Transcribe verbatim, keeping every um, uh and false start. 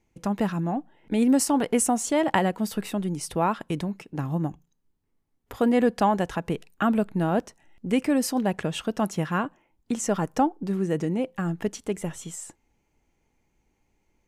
tempérament, mais il me semble essentiel à la construction d'une histoire et donc d'un roman. Prenez le temps d'attraper un bloc-notes. Dès que le son de la cloche retentira, il sera temps de vous adonner à un petit exercice.